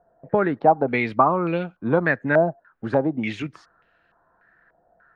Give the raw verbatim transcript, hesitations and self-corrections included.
Pas les cartes de baseball, là, là maintenant, vous avez des outils.